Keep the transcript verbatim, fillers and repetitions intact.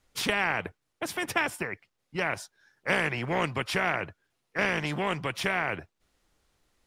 Chad. That's fantastic. Yes. Anyone but Chad. Anyone but Chad.